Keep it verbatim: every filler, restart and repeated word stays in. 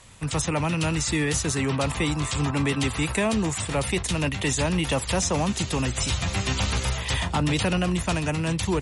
Ny fahasalamana na ny C E S izay eo ambany fahiny fivondrona Meloneveka no firafetina nandritra izany ny drafitrasa ho amin'ny taona ity. Anome tanana amin'ny fananganana ny toa